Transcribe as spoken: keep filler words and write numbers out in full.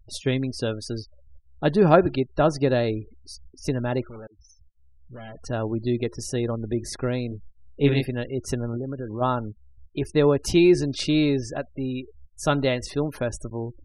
streaming services. I do hope it get, does get a cinematic release, that uh, we do get to see it on the big screen, even if in a, it's in a limited run. If there were tears and cheers at the Sundance Film Festival,